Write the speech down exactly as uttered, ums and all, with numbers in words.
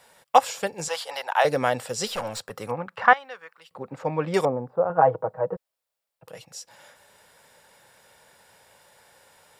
Oft finden sich in den allgemeinen Versicherungsbedingungen keine wirklich guten Formulierungen zur Erreichbarkeit des Verbrechens.